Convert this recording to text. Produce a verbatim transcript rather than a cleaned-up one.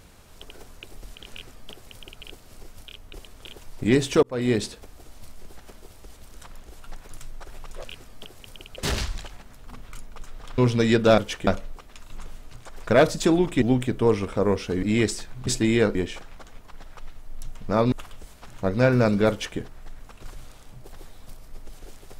Есть что поесть? Нужно едарчики. Крафтите луки. Луки тоже хорошие. Есть. Если есть вещь. Нам... Погнали на ангарчики.